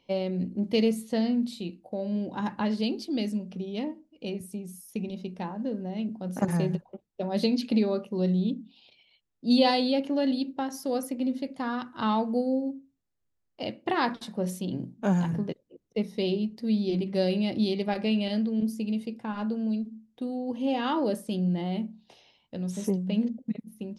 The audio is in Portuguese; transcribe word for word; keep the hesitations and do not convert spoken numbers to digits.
É interessante como a, a gente mesmo cria esses significados, né, enquanto sociedade. Aham. Então, a gente criou aquilo ali, e aí aquilo ali passou a significar algo é, prático, assim. Aquilo Aham. deve ser feito e ele ganha, e ele vai ganhando um significado muito real, assim, né? Eu não sei se tu Sim. pensa nesse